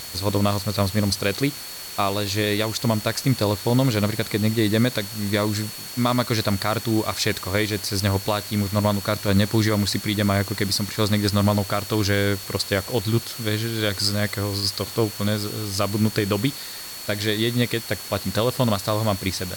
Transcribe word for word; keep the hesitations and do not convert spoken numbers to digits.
zhodou náhod sme tam s Mírom stretli, ale že ja už to mám tak s tým telefónom, že napríklad keď niekde ideme, tak ja už mám akože tam kartu a všetko, hej, že cez neho platím už normálnu kartu a nepoužívam, už si prídem aj ako keby som prišiel z niekde s normálnou kartou, že proste jak odľud, vieš, že jak z nejakého z tohto úplne zabudnutej doby. Takže jedine keď tak platím telefónom a stále ho mám pri sebe.